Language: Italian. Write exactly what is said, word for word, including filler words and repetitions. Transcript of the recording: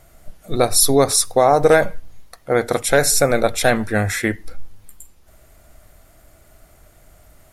La sua squadre retrocesse nella Championship.